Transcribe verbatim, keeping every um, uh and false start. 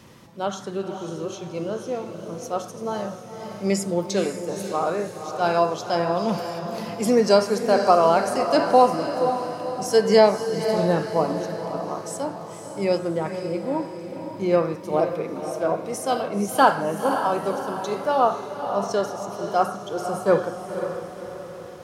Naši ljudi koji su završili gimnaziju, oni svašta znaju. I mi smo učili te stvari, šta je ovo, šta je ono. Između ostalog šta je paralaksa i to je poznato. I sad ja nemam pojma šta je paralaksa. I odbam ja knjigu i ovdje tu lepo ima sve opisano. I ni sad ne znam, ali dok sam čitala, osjećala sam se fantastično, sam sve ukratila.